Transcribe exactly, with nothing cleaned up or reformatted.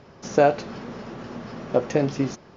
set of ten C C